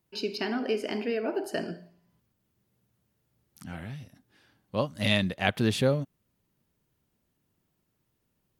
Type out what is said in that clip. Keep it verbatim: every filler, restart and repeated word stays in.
YouTube channel is Andrea Robertson. All right. Well, and after the show,